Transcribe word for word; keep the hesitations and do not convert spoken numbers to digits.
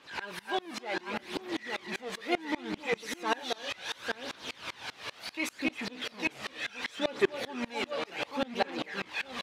avant d'y aller, il faut vraiment que tu saches qu'est-ce que tu veux faire. Soit te promener dans le coin de la rue,